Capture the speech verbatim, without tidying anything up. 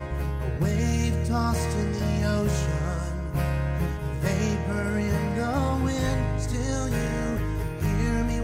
A wave tossed in the ocean, vapor in the wind, still you